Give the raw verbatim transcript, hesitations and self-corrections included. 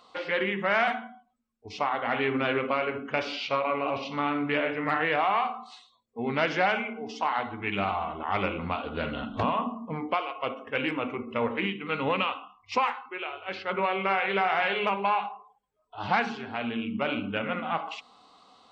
الشريفة وصعد علي بن أبي طالب كسر الأصنام بأجمعها ونزل وصعد بلال على المأذنة. ها انطلقت كلمة التوحيد من هنا. صعد بلال أشهد أن لا إله إلا الله. هزهل البلدة من أقصى